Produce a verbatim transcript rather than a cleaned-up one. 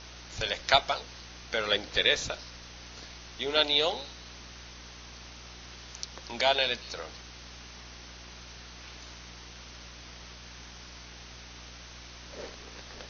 se le escapan, pero le interesa, y un anión gana electrones.